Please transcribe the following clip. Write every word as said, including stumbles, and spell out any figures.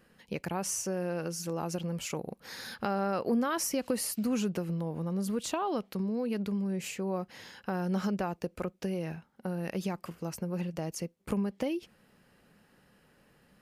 якраз з лазерним шоу. У нас якось дуже давно вона не звучала, тому я думаю, що нагадати про те, як, власне, виглядає цей Прометей,